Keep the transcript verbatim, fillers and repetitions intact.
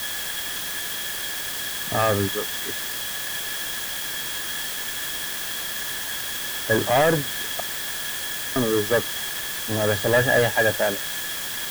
اه بالظبط كده. الارض بالظبط، ما بيحصلهاش اي حاجه فعلا.